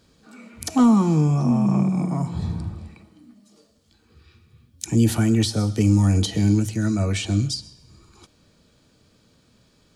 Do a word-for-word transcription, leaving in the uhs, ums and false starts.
Oh. And you find yourself being more in tune with your emotions.